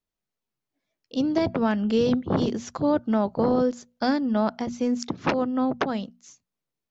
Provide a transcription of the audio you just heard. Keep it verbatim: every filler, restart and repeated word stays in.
In that one game he scored no goals, earned no assists for no points.